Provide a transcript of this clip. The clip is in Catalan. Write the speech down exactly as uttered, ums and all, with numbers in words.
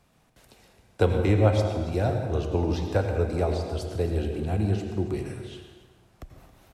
També va estudiar les velocitats radials d'estrelles binàries properes.